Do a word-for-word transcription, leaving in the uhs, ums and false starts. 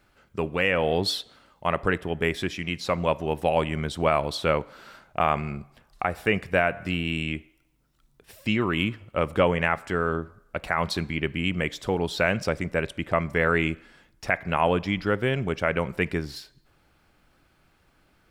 the whales on a predictable basis, you need some level of volume as well. So um, I think that the theory of going after accounts in B two B makes total sense. I think that it's become very technology driven, which I don't think is